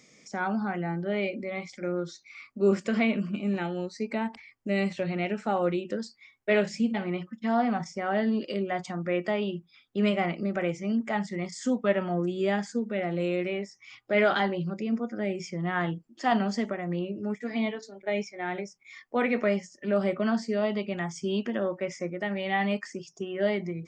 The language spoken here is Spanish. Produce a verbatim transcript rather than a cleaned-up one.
estábamos hablando de, de nuestros gustos en, en la música, de nuestros géneros favoritos, pero sí, también he escuchado demasiado el- el- la champeta y, y me, ga- me parecen canciones súper movidas, súper alegres, pero al mismo tiempo tradicional. O sea, no sé, para mí muchos géneros son tradicionales porque pues los he conocido desde que nací, pero que sé que también han existido